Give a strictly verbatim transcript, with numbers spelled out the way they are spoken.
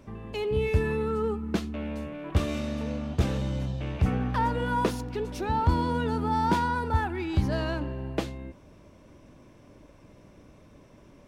In you, I've lost control of all my reason.